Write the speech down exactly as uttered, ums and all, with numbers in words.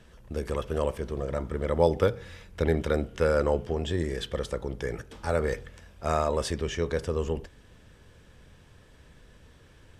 de que l'Espanyol ha fet una gran primera volta. Tenim trenta-nou punts i és per estar content. Ara bé, la situació aquesta dos últims